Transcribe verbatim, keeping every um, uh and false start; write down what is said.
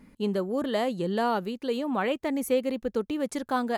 இந்த ஊர்ல எல்லா வீட்லயும் மழைத்தண்ணி சேகரிப்பு தொட்டி வச்சிருக்காங்க.